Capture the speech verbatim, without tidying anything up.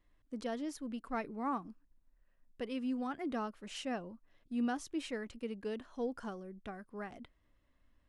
the judges will be quite wrong. But if you want a dog for show, you must be sure to get a good whole-colored dark red.